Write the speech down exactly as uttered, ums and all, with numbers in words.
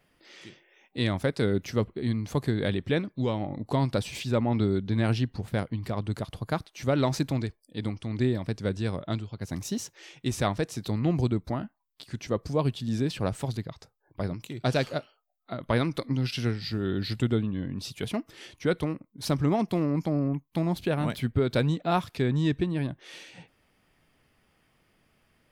Et en fait, tu vas, une fois qu'elle est pleine, ou, en, ou quand tu as suffisamment de, d'énergie pour faire une carte, deux cartes, trois cartes, tu vas lancer ton dé. Et donc ton dé, en fait, va dire un, deux, trois, quatre, cinq, six. Et ça, en fait, c'est ton nombre de points que tu vas pouvoir utiliser sur la force des cartes. Par exemple, okay. attaque, à, à, par exemple je, je, je te donne une, une situation. Tu as ton, simplement ton, ton, ton lance-pierre. Hein. Ouais. Tu n'as ni arc, ni épée, ni rien.